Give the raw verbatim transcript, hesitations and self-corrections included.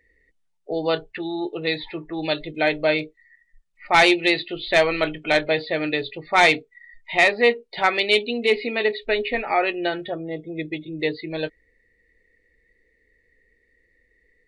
over two raised to two multiplied by five raised to seven multiplied by seven raised to five has a terminating decimal expansion or a non-terminating repeating decimal.